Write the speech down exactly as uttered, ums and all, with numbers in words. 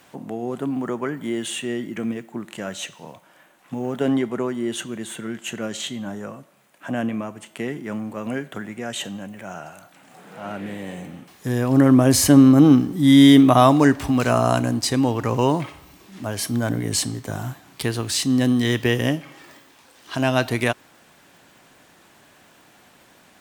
모든 무릎을 예수의 이름에 꿇게 하시고 모든 입으로 예수 그리스도를 주라 시인하여 하나님 아버지께 영광을 돌리게 하셨느니라. 아멘. 예, 오늘 말씀은 이 마음을 품으라는 제목으로 말씀 나누겠습니다. 계속 신년 예배 하나가 되게